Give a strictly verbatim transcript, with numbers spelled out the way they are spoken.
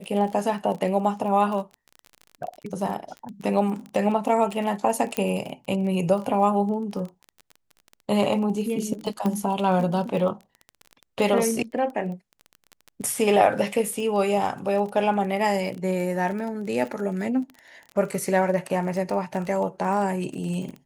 aquí en la casa hasta tengo más trabajo, o sea, tengo, tengo más trabajo aquí en la casa que en mis dos trabajos juntos. Eh, es muy difícil Entiendo. descansar, la verdad, pero, pero Pero sí, trátalo. sí, la verdad es que sí, voy a, voy a buscar la manera de, de darme un día por lo menos, porque sí, la verdad es que ya me siento bastante agotada y, y